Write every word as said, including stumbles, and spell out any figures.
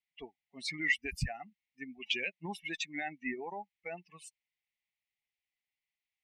Consiliul Județean din buget nouăsprezece milioane de euro pentru